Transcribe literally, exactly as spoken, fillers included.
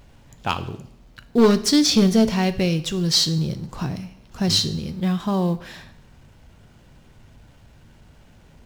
大陆？我之前在台北住了十年，快快十年，然后